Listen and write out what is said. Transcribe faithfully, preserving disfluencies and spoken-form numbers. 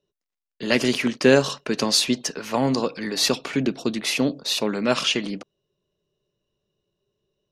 L'agriculteur peut ensuite vendre le surplus de production sur le marché libre.